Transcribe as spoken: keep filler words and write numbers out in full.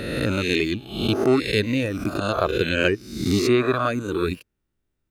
എന്ന നിലയിൽ ഇപ്പോൾ എന്നെ ഏൽപ്പിക്കുന്ന കർത്തവ്യങ്ങൾ വിജയകരമായി നിർവഹിക്കും.